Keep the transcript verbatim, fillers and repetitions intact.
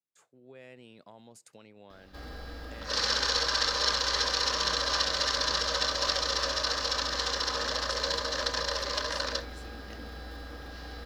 twenty, almost twenty-one.